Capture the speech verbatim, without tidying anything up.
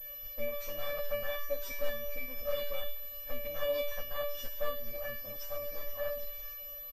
Emotionale Vernachlässigung im Kindesalter kann genauso dramatische Folgen wie Anfangshandlung haben.